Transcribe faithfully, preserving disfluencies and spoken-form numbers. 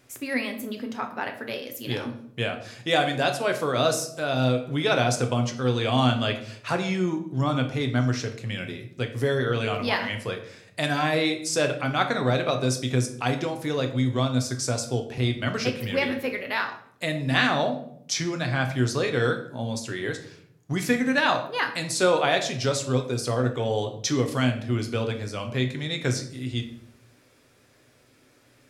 experience and you can talk about it for days, you know? Yeah. Yeah. Yeah. I mean, that's why for us, uh, we got asked a bunch early on, like, how do you run a paid membership community? Like very early on in yeah. Marketing Inflate. And I said, I'm not going to write about this because I don't feel like we run a successful paid membership it, community. We haven't figured it out. And now, two and a half years later, almost three years, we figured it out. Yeah. And so I actually just wrote this article to a friend who is building his own paid community because he